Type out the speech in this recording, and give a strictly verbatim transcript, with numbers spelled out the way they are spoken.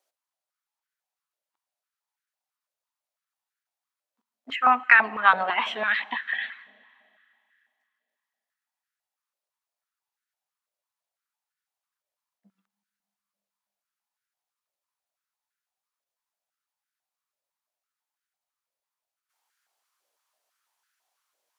ชอบการเมืองแหละใช่ไหม?